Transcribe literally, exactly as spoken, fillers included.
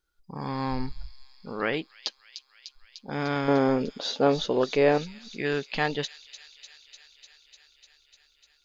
um, rate and stencil again. You can just